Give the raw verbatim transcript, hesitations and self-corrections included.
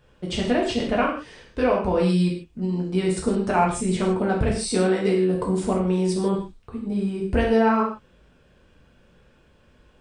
eccetera eccetera, però poi mh, deve scontrarsi, diciamo, con la pressione del conformismo, quindi prenderà